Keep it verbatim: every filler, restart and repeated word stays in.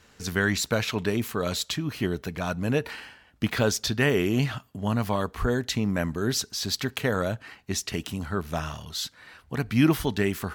It's a very special day for us, too, here at the God Minute, because today, one of our prayer team members, Sister Kara, is taking her vows. What a beautiful day for